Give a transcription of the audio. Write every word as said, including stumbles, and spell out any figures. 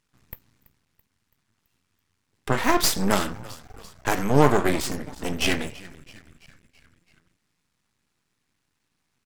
Perhaps none had more of a reason than Jimmy.